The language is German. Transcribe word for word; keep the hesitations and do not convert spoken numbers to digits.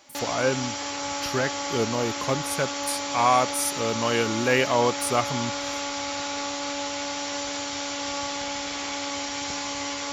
vor allem Track, äh, neue Concept Arts, äh, neue Layout-Sachen.